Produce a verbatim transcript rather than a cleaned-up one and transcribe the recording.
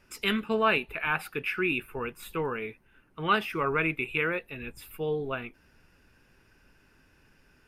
It's impolite to ask a tree for its story, unless you are ready to hear it in its full length.